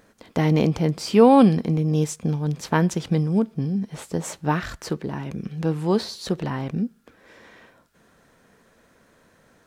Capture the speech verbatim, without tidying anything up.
Deine Intention in den nächsten rund zwanzig Minuten ist es, wach zu bleiben, bewusst zu bleiben